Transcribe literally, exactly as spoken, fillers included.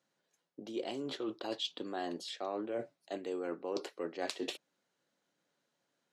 The angel touched the man's shoulder, and they were both projected.